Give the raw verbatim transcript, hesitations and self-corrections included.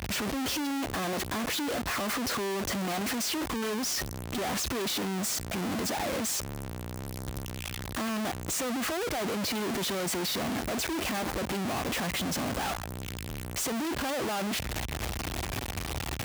Overthinking um, is actually a powerful tool to manifest your goals, your aspirations, and your desires. Um, so before we dive into visualization, let's recap what the law of attraction is all about. Simply put, law of